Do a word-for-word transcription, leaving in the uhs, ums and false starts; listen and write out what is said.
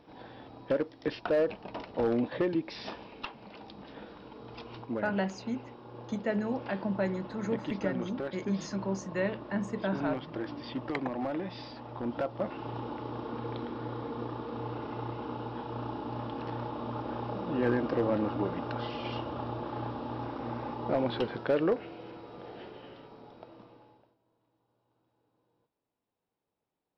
herp star o un helix. Voilà. Par la suite, Kitano accompagne toujours Fukami et ils se considèrent inséparables. Los trastecitos normales con tapa. Y adentro van los huevitos. Vamos a sacarlo.